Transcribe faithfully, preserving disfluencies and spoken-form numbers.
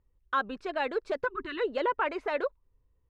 ఆ బిచ్చగాడు చెత్తబుట్టలో ఎలా పడేశాడు?